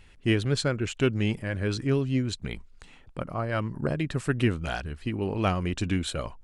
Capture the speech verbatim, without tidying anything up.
He has misunderstood me and has ill-used me, but I am ready to forgive that if he will allow me to do so.